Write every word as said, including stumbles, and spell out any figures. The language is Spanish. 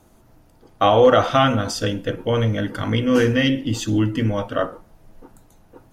Ahora Hannah se interpone en el camino de Neil y su último atraco.